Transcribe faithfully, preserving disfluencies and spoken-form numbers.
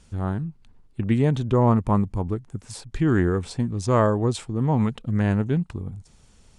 time, it began to dawn upon the public that the superior of Saint Lazare was for the moment a man of influence.